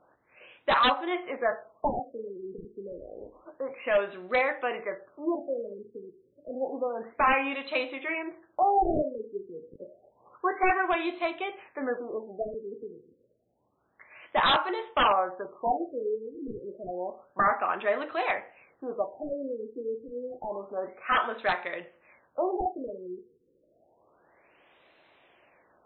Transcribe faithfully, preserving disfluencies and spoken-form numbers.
The Alpinist is a fascinating documentary. It shows rare footage of beautiful landscapes and it will inspire you to chase your dreams or make your dreams. Whichever way you take it, the movie is very good. The Alpinist follows the twenty-three-year-old incredible Marc-Andre Leclerc, who is a pioneer skier and has made countless records. In the documentary,